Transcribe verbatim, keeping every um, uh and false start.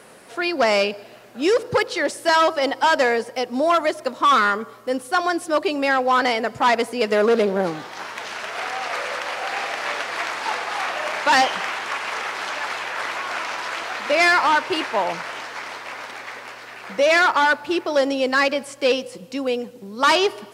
freeway, you've put yourself and others at more risk of harm than someone smoking marijuana in the privacy of their living room. But there are people, there are people in the United States doing life